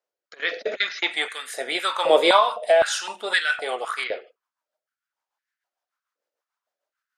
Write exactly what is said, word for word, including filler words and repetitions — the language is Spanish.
Pero este principio concebido como Dios es asunto de la teología.